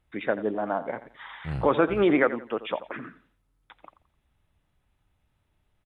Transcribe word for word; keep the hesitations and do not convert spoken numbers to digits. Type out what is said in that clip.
ufficiale dell'anagrafe. Mm. Cosa significa tutto ciò?